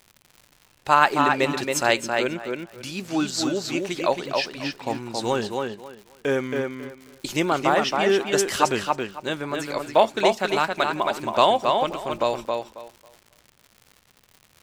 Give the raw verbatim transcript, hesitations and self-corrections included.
paar Elemente zeigen können, die wohl so wirklich auch ins Spiel kommen sollen. Ähm, ich nehme mal ein Beispiel, das Krabbeln. Krabbeln. Ne, wenn man sich auf den Bauch gelegt hat, lag man immer auf dem Bauch und konnte von Bauch, Bauch